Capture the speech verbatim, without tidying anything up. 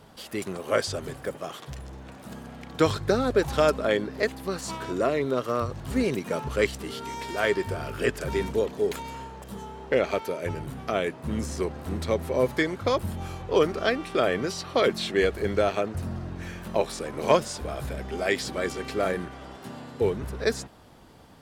richtigen Rösser mitgebracht. Doch da betrat ein etwas kleinerer, weniger prächtig gekleideter Ritter den Burghof. Er hatte einen alten Suppentopf auf dem Kopf und ein kleines Holzschwert in der Hand. Auch sein Ross war vergleichsweise klein und es